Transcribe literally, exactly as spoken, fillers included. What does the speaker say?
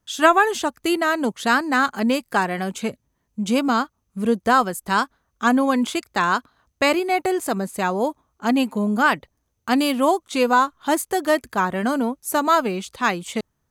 શ્રવણશક્તિના નુકસાનના અનેક કારણો છે, જેમાં વૃદ્ધાવસ્થા, આનુવંશિકતા, પેરીનેટલ સમસ્યાઓ અને ઘોંઘાટ અને રોગ જેવા હસ્તગત કારણોનો સમાવેશ થાય છે.